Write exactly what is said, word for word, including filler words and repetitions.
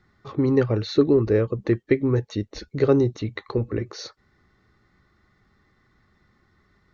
Minéral secondaire des pegmatites granitiques complexes.